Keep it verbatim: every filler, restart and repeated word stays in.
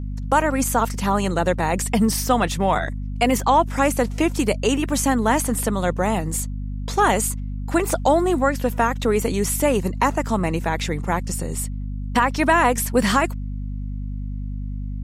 buttery soft Italian leather bags, and so much more. And is all priced at fifty to eighty percent less than similar brands. Plus, Quince only works with factories that use safe and ethical manufacturing practices. Pack your bags with high